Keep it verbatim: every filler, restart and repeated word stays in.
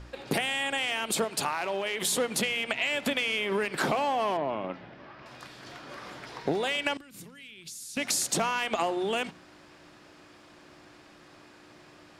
Pan Ams from Tidal Wave Swim Team, Anthony Rincon. Lane number three, six-time Olympic.